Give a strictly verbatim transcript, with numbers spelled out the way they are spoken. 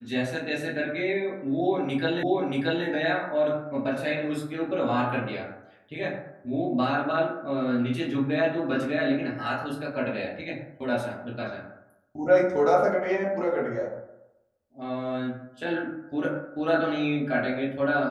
जैसे-तैसे करके वो निकलने वो निकलने गया और परछाई ने उसके ऊपर वार कर दिया, ठीक है? वो बार-बार अ, नीचे झुक गया तो बच गया, लेकिन हाथ उसका कट गया, ठीक है? थोड़ा-सा, हल्का-सा। पूरा ही थोड़ा-सा कट गया या पूरा कट गया? अ, चल पूरा पूरा तो नहीं काटेंगे, थोड़ा